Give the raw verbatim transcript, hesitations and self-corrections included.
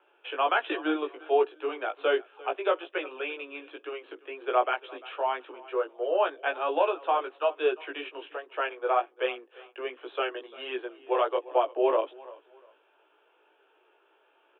And I'm actually really looking forward to doing that. So I think I've just been leaning into doing some things that I'm actually trying to enjoy more. And, and a lot of the time, it's not the traditional strength training that I've been doing for so many years and what I got quite bored of.